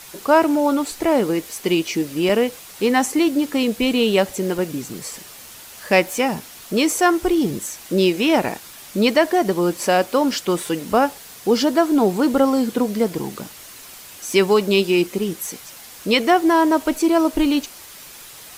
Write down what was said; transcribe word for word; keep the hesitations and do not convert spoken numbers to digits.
карму он устраивает встречу Веры и наследника империи яхтенного бизнеса. Хотя ни сам принц, ни Вера не догадываются о том, что судьба уже давно выбрала их друг для друга. Сегодня ей тридцать. Недавно она потеряла приличие.